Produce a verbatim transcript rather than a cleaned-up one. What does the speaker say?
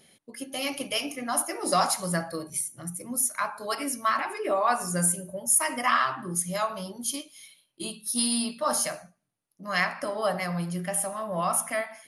o que tem aqui dentro, e nós temos ótimos atores, nós temos atores maravilhosos, assim, consagrados realmente, e que, poxa, não é à toa, né? Uma indicação ao Oscar,